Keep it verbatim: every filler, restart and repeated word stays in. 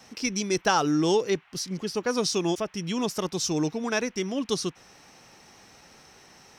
anche di metallo, e in questo caso sono fatti di uno strato solo, come una rete molto sottile.